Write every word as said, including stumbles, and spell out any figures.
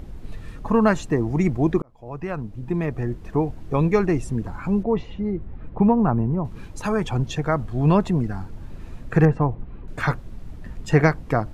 코로나 시대 우리 모두가 거대한 믿음의 벨트로 연결되어 있습니다. 한 곳이 구멍나면요 사회 전체가 무너집니다. 그래서 각 제각각